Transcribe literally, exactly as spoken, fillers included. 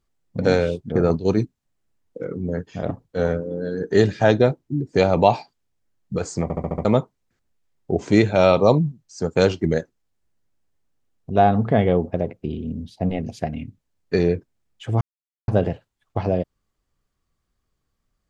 آه ماشي كده دورك. دوري. آه ماشي. اه. آه ايه الحاجة اللي فيها بحر بس ما فيهاش سمك، وفيها رمل بس ما فيهاش جبال؟ لا انا ممكن اجاوبها لك دي ثانية الا ثانية. ايه؟ شوف واحدة غير، شوف واحدة غير.